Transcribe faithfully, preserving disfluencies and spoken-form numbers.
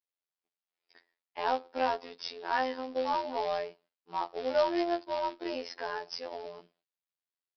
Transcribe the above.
Elk praat út syn eigen belang mei, mar oeral wit it wol in pryskaartsje oan.